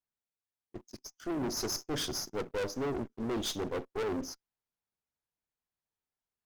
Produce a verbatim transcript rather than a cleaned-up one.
It's extremely suspicious that there's no information about brains.